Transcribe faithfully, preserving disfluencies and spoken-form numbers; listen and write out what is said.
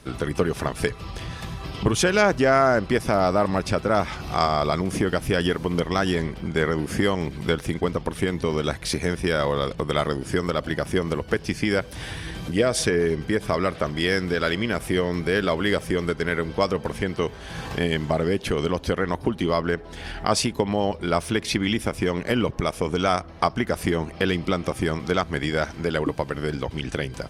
del territorio francés. Bruselas ya empieza a dar marcha atrás al anuncio que hacía ayer von der Leyen de reducción del cincuenta por ciento de la exigencia o, la, o de la reducción de la aplicación de los pesticidas. Ya se empieza a hablar también de la eliminación de la obligación de tener un cuatro por ciento en barbecho de los terrenos cultivables, así como la flexibilización en los plazos de la aplicación y la implantación de las medidas de la Europa Verde del dos mil treinta.